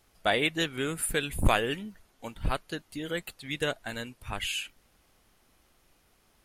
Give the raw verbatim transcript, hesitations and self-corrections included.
Beide Würfel fallen und hatte direkt wieder einen Pasch.